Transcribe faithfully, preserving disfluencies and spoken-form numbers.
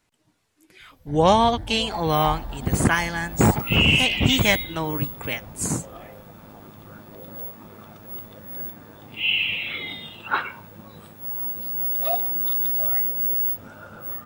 Walking along in the silence, he had no regrets.